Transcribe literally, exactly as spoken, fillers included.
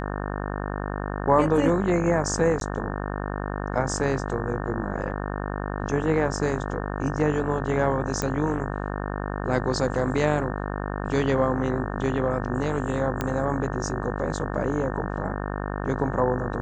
¿Qué Cuando te... yo llegué a sexto, a sexto de primaria, yo llegué a sexto y ya yo no llegaba al desayuno. Las cosas cambiaron. Yo llevaba, mi- yo llevaba dinero, yo llegaba- me daban veinticinco pesos para ir a comprar. Yo compraba una